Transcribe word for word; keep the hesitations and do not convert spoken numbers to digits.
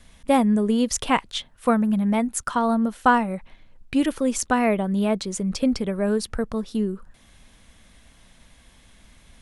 Then the leaves catch, forming an immense column of fire, beautifully spired on the edges and tinted a rose-purple hue.